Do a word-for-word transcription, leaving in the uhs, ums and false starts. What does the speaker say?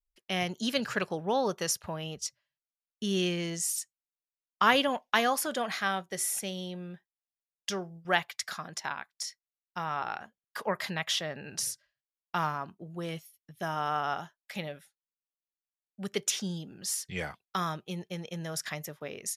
and even critical role at this point is I don't, I also don't have the same direct contact uh, or connections um, with the kind of, with the teams yeah. um, in, in, in those kinds of ways.